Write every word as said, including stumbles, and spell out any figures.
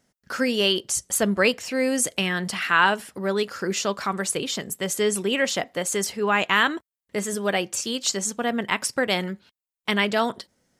create some breakthroughs and to have really crucial conversations. This is leadership. This is who I am. This is what I teach. This is what I'm an expert in. And I don't